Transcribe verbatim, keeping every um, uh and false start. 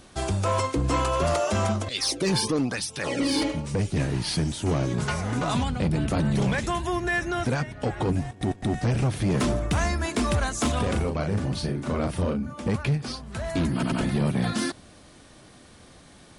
Estés donde estés, bella y sensual. Vámonos. En el baño. Tú me confundes, no. Trap o con tu, tu perro fiel. Ay, mi corazón. Te robaremos el corazón. Peques y mayores.